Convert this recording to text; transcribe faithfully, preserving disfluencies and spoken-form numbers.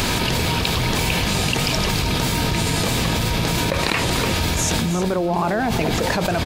A little bit of water. I think it's a cup and a